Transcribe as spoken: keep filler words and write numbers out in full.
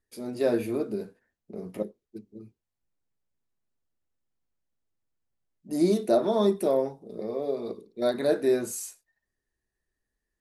Precisando de ajuda. Não, pra- Ih, tá bom então. Eu, eu agradeço.